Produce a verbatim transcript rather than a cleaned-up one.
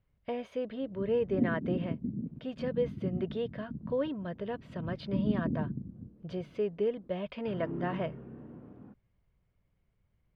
ऐसे भी बुरे दिन आते हैं कि जब इस जिंदगी का कोई मतलब समझ नहीं आता, जिससे दिल बैठने लगता है।